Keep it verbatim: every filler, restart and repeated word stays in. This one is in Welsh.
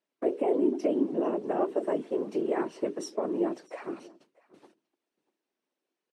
Mae gen i deimlad na fyddai hi'n deall heb esboniad call.